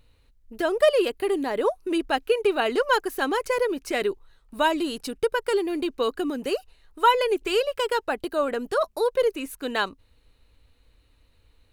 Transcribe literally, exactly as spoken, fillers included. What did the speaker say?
దొంగలు ఎక్కడున్నారో మీ పక్కింటి వాళ్ళు మాకు సమాచారం ఇచ్చారు, వాళ్ళు ఈ చుట్టుపక్కల నుండి పోకముందే వాళ్ళని తేలికగా పట్టుకోవడంతో ఊపిరి తీస్కున్నాం.